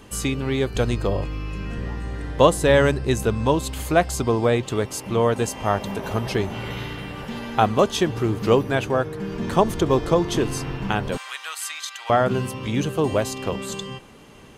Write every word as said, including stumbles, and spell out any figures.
scenery of Donegal. Bus Éireann is the most flexible way to explore this part of the country. A much improved road network, comfortable coaches and a window seat to Ireland's beautiful west coast.